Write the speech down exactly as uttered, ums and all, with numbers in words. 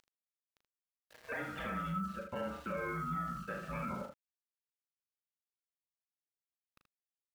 Sometimes also use the tunnel.